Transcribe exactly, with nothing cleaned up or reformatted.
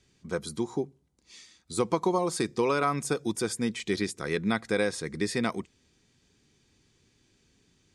ve vzduchu. Zopakoval si tolerance u Cessny čtyři sta jedna, které se kdysi naučil.